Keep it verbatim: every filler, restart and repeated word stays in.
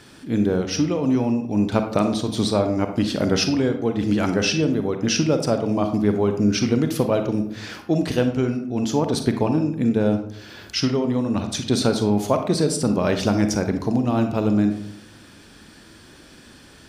in der Schülerunion und habe dann sozusagen, habe mich an der Schule, wollte ich mich engagieren, wir wollten eine Schülerzeitung machen, wir wollten Schülermitverwaltung umkrempeln und so hat es begonnen in der Schülerunion und hat sich das also fortgesetzt. Dann war ich lange Zeit im kommunalen Parlament.